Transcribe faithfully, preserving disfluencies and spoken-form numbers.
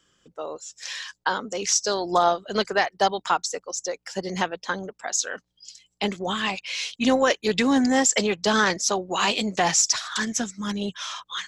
both. Um, they still love, and look at that double popsicle stick because I didn't have a tongue depressor. And why? You know what? You're doing this and you're done. So why invest tons of money on